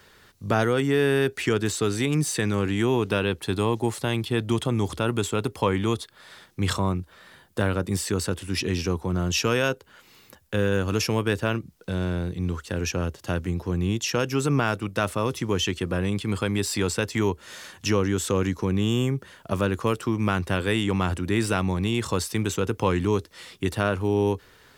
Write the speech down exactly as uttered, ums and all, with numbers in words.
برای پیاده سازی این سناریو در ابتدا گفتن که دو تا نقطه رو به صورت پایلوت میخوان در حقیقت این سیاست رو توش اجرا کنن. شاید حالا شما بهتر این نکته رو شاید تبیین کنید، شاید جزء معدود دفعاتی باشه که برای اینکه میخوایم یه سیاستی رو جاری و ساری کنیم، اول کار تو منطقه یا محدوده زمانی خواستیم به صورت پایلوت یه طرح رو